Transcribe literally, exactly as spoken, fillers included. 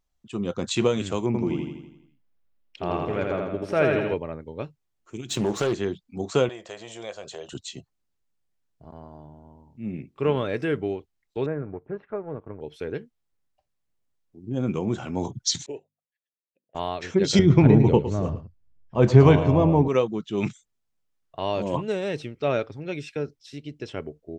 좀 약간 지방이 음. 적은 부위. 아, 그럼 약간 목살 이런 거 그 말하는 건가? 그렇지, 목살이 제일 목살이 돼지 중에선 제일 좋지. 아, 음. 그러면 애들 뭐 너네는 뭐 편식하거나 그런 거 없어 애들? 우리는 너무 잘 먹어가지고 아, 그래서 약간 편식은 가리는 게 뭐가 없어. 없구나. 아 제발 그만 아, 먹으라고 좀. 아 어. 좋네. 지금 딱 약간 성장기 시가 시기 때 잘 먹고.